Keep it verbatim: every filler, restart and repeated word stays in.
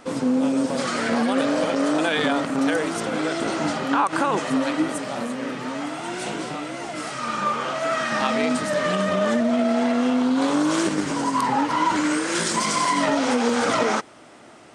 I'm on it, but I know, yeah, Terry's doing it. Oh, cool. That'll be interesting.